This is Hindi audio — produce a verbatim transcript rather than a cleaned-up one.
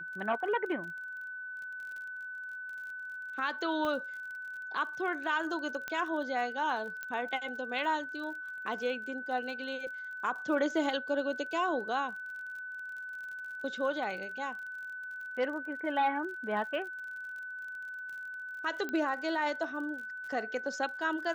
मैं नौकर लग रही हूँ? हाँ तो आप थोड़ा डाल दोगे तो क्या हो जाएगा, हर टाइम तो मैं डालती हूँ, आज एक दिन करने के लिए आप थोड़े से हेल्प करोगे तो क्या होगा, कुछ हो जाएगा क्या? तेरे को किस लिए लाए हम ब्याह के? हाँ तो ब्याह के लाए तो हम घर के तो सब काम कर